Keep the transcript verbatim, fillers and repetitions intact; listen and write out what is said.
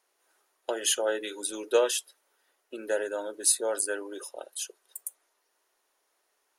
آیا شاهدی حضور داشت؟ این در ادامه بسیار ضروری خواهد شد.